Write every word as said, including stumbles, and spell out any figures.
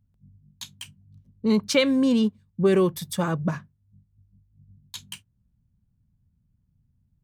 Nche mmiri nwere ọtụtụ agba.